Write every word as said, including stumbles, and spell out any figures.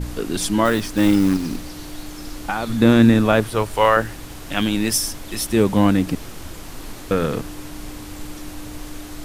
the smartest thing I've done in life so far, I mean, it's it's still growing and uh